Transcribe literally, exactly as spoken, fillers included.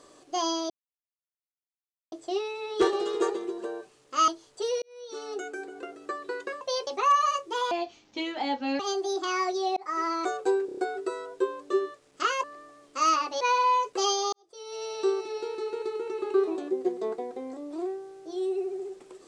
birthday to you, and to you. Happy birthday to ever. Wendy, how you are. Happy birthday to you.